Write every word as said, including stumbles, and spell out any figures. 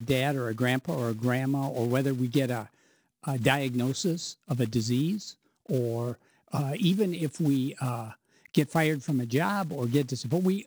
dad or a grandpa or a grandma, or whether we get a, a diagnosis of a disease, or uh, even if we uh, get fired from a job or get disappointed, we